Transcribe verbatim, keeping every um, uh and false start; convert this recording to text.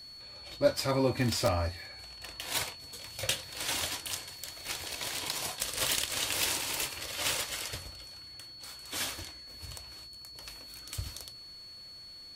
Let's have a look inside.